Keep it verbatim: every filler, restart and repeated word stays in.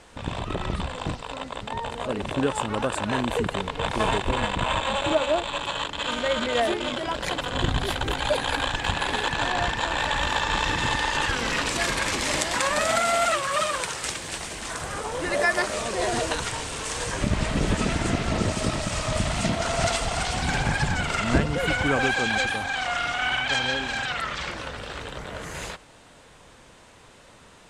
Oh, les couleurs sont là-bas, sont magnifiques. Les couleurs d'automne. Là-bas, on a de la crème. Magnifique couleur d'automne, en tout cas.